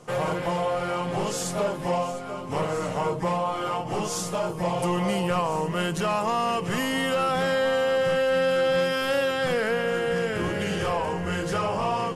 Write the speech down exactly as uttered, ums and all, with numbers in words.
दुनिया में जहाँ भी रहे